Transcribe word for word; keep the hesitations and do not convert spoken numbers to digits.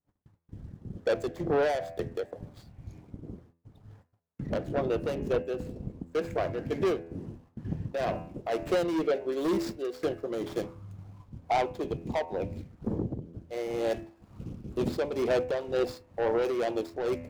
That's a drastic difference. That's one of the things that this fish finder can do. Now, I can't even release this information out to the public, and if somebody had done this already on this lake,